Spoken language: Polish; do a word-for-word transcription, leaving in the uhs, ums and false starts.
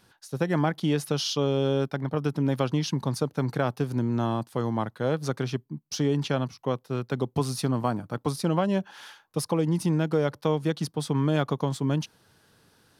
Strategia marki jest też e, tak naprawdę tym najważniejszym konceptem kreatywnym na twoją markę w zakresie przyjęcia na przykład e, tego pozycjonowania. Tak? Pozycjonowanie to z kolei nic innego jak to, w jaki sposób my jako konsumenci